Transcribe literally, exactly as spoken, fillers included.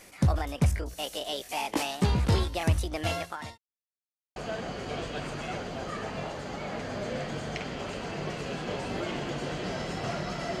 All my niggas Scoop, aka Fat Man. We guaranteed to make the party.